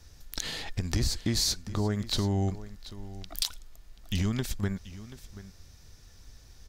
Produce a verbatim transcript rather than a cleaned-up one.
And this is going to unif when